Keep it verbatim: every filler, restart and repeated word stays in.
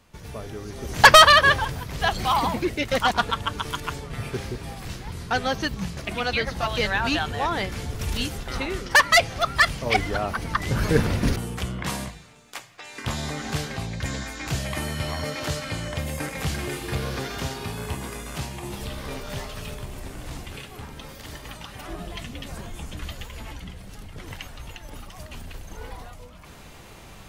The ball. Unless it's I one of those fucking week one, week two. Oh yeah.